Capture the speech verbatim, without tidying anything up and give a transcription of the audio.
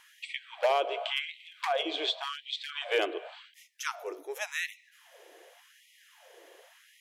dificuldade que o país está, está vivendo. De acordo com Venere,